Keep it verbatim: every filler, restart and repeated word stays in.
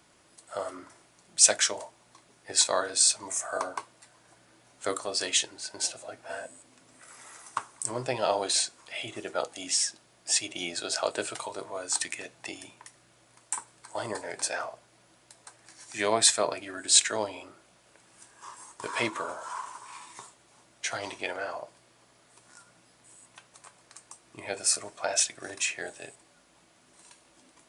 um, sexual as far as some of her vocalizations and stuff like that. And one thing I always hated about these C Ds was how difficult it was to get the liner notes out. You always felt like you were destroying the paper trying to get them out. You have this little plastic ridge here that